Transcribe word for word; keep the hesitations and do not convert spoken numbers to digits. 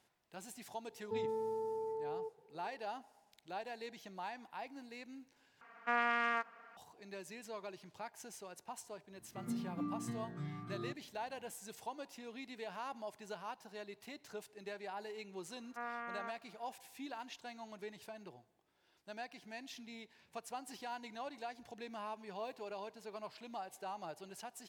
Das ist die fromme Theorie. Ja, leider, leider lebe ich in meinem eigenen Leben, auch in der seelsorgerlichen Praxis, so als Pastor, ich bin jetzt zwanzig Jahre Pastor, da erlebe ich leider, dass diese fromme Theorie, die wir haben, auf diese harte Realität trifft, in der wir alle irgendwo sind. Und da merke ich oft viel Anstrengung und wenig Veränderung. Da merke ich Menschen, die vor zwanzig Jahren genau die gleichen Probleme haben wie heute oder heute sogar noch schlimmer als damals. Und es hat sich